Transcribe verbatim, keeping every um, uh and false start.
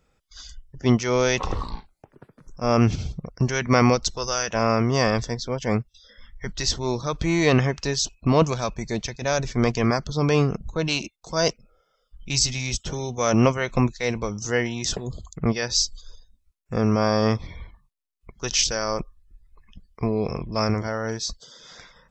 Hope you enjoyed. Um, enjoyed my mod spotlight. Um, yeah, thanks for watching. Hope this will help you, and hope this mod will help you. Go check it out if you're making a map or something. Quite e quite easy to use tool, but not very complicated, but very useful, I guess. And my glitched out line of arrows.